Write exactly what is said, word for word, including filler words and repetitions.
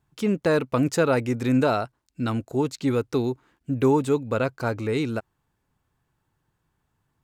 ಬೈಕಿನ್ tyre puncture ಆಗಿದ್ರಿಂದ ನಮ್ ಕೋಚ್ಗಿವತ್ತು ಡೋಜೋಗ್ ಬರಕ್ಕಾಗ್ಲೇ ಇಲ್ಲ.